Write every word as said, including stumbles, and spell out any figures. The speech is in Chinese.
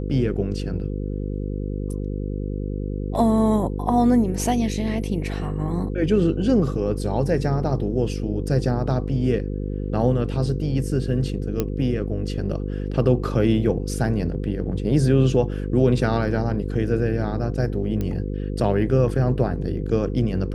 毕业工签的。哦哦，那你们三年时间还挺长。对，就是任何只要在加拿大读过书，在加拿大毕业，然后呢，他是第一次申请这个毕业工签的，他都可以有三年的毕业工签。意思就是说，如果你想要来加拿大，你可以在在加拿大再读一年，找一个非常短的一个一年的